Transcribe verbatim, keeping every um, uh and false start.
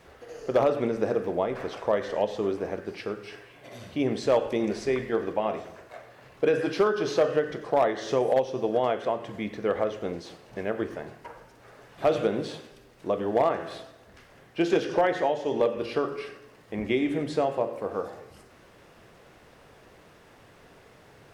For the husband is the head of the wife, as Christ also is the head of the church, he himself being the Savior of the body. But as the church is subject to Christ, so also the wives ought to be to their husbands in everything. Husbands, love your wives, just as Christ also loved the church and gave himself up for her,